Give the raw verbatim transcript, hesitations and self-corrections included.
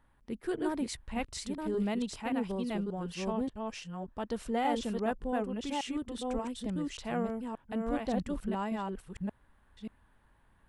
They could not expect to kill many cannibals in one shot, but the flesh and rapport would be sure to strike them with terror and put them to flight.